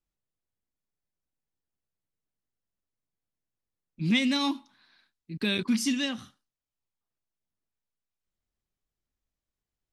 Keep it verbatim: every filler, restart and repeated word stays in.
Mais non! Que- Quicksilver!